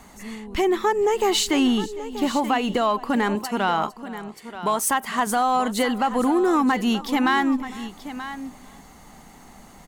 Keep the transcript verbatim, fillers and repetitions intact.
پنهان نگشته ای که هویدا کنم تو را، با صد هزار جلوه برون آمدی که من